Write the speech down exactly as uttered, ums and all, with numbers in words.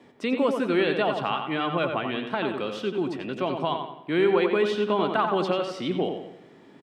经过四个月的调查，运安会还原太鲁阁事故前的状况。由于违规施工的大货车熄火，